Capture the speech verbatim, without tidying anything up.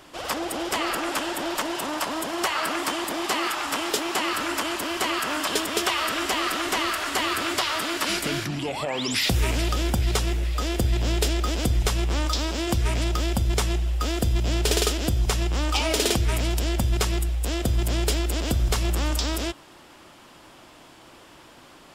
Harlem Shake.